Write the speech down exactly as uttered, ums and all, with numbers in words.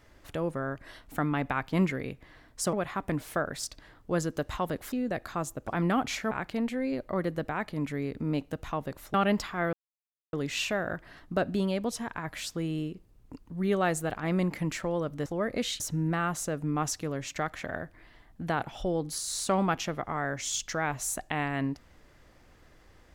over from my back injury. So what happened first? Was it the pelvic flu that caused the, I'm not sure, back injury, or did the back injury make the pelvic flu? Not entirely sure, but being able to actually realize that I'm in control of this floor issue, this massive muscular structure that holds so much of our stress and